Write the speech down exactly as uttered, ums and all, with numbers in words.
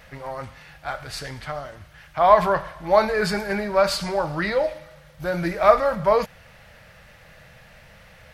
on at the same time. However, one isn't any less more real than the other. Both